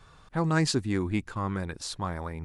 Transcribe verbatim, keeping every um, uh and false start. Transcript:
"How nice of you," he commented, smiling.